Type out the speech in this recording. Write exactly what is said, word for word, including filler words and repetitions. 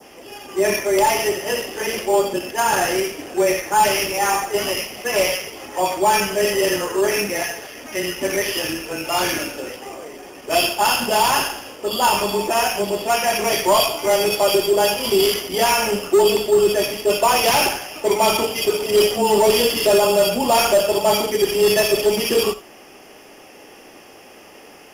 You've created history for today. We're paying out in excess of one million ringgit in commissions and bonuses. Dan Anda telah memusnahkan rekod kerana pada bulan ini yang bonus-bonus yang kita bayar, termasuk kita punya full royalty dalam enam bulan dan termasuk kita punya net commission